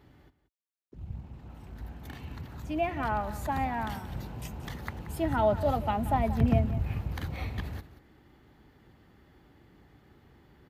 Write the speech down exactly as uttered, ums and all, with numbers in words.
今天好晒啊！幸好我做了防晒，今天。